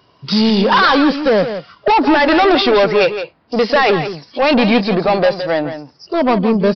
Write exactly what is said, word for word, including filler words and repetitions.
Gee, ah, you said. What? I didn't know she was here. Besides, when did you two become best friends? It's not about being best